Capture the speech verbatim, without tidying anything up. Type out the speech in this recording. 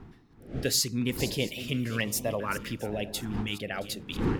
the significant hindrance that a lot of people like to make it out to be.